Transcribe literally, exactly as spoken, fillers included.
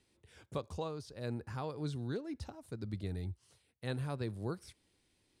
but close, and how it was really tough at the beginning, and how they've worked